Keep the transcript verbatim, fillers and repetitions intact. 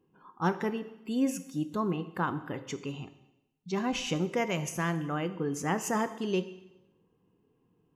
और करीब तीस गीतों में काम कर चुके हैं, जहां शंकर एहसान लॉय गुलजार साहब की लेख